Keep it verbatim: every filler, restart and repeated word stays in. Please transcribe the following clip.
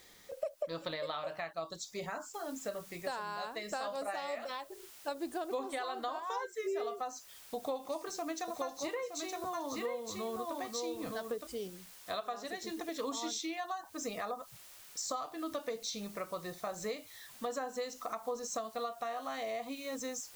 Eu falei, Laura, a Cacau tá te pirraçando, você não fica, tá, você não dá atenção tá pra saudade, ela. Tá ficando porque ela saudade. Não faz isso, ela faz o cocô, principalmente ela o faz cocô, direitinho, ela faz direitinho no, no, no tapetinho. No, no tapetinho. Ela faz Nossa, direitinho no tapetinho. O xixi, ela, assim, ela sobe no tapetinho pra poder fazer, mas às vezes a posição que ela tá, ela erra e às vezes